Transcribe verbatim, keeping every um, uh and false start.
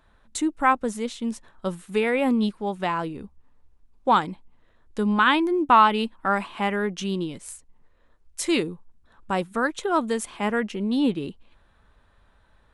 two propositions of very unequal value. one. The mind and body are heterogeneous. two. By virtue of this heterogeneity,